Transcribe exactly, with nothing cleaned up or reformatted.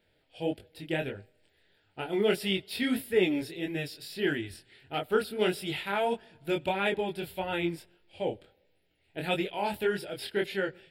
hope together. Uh, and we want to see two things in this series. Uh, first, we want to see how the Bible defines hope and how the authors of Scripture